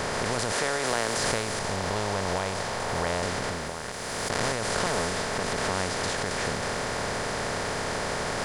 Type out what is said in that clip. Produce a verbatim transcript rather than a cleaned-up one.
It was a fairy landscape in blue and white, red and black. It's a play of colors that defies description.